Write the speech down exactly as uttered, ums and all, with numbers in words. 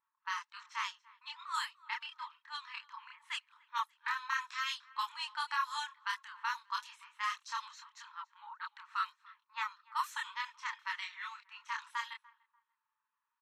Và từng này, những người đã bị tổn thương hệ thống miễn dịch hoặc đang mang thai có nguy cơ cao hơn và tử vong có thể xảy ra trong một số trường hợp ngộ độc thực phẩm, nhằm góp phần ngăn chặn và đẩy lùi tình trạng gian lận